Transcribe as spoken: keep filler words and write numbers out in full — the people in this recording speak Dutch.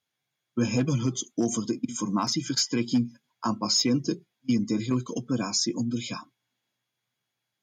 We hebben het over de informatieverstrekking aan patiënten die een dergelijke operatie ondergaan.